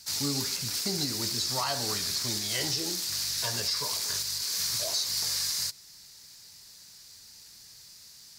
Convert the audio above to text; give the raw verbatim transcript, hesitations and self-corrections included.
we will continue with this rivalry between the engine and the truck. Awesome.